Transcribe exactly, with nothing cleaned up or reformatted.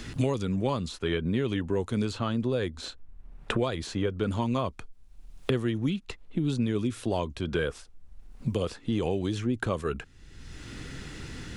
More than once they had nearly broken his hind legs. Twice he had been hung up. Every week he was nearly flogged to death. But he always recovered.